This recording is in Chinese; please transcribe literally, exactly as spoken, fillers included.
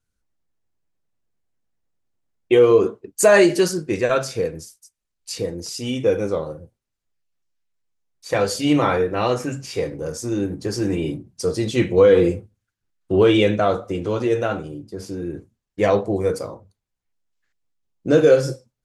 有在就是比较浅浅溪的那种小溪嘛，然后是浅的是，就是你走进去不会不会淹到，顶多淹到你就是腰部那种。那个是